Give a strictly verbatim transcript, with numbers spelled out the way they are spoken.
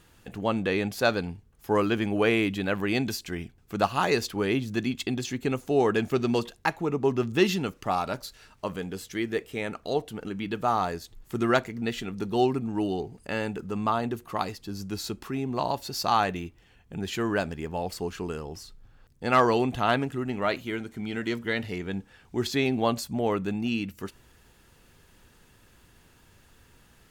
at one day in seven, for a living wage in every industry, for the highest wage that each industry can afford, and for the most equitable division of products of industry that can ultimately be devised, for the recognition of the golden rule and the mind of Christ as the supreme law of society and the sure remedy of all social ills. In our own time, including right here in the community of Grand Haven, we're seeing once more the need for